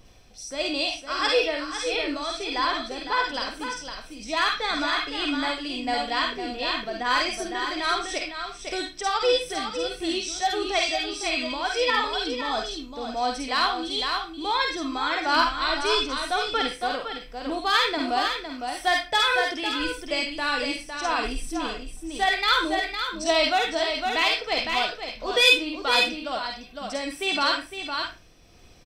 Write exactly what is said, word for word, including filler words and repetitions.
સૈને આવી રહ્યું છે મોતીલાલ ગરબા ક્લાસીસ જે આપના માટે નવલી નવરાત્રીને વધારે સુંદર બનાવશે તો ચોવીસ જૂન થી શરૂ થઈ રહ્યું છે મોજીલાઓની મોજ તો મોજીલાઓની મોજ માણવા આજે જ સંપર્ક કરો મોબાઈલ નંબર સત્તાણું ત્રેવીસ તેતાલીસ ચાલીસ સરનામું જયવર્ધન બેંક્વેટ હોલ ઉદય ગ્રીન પાર્ટી પ્લોટ જનસેવા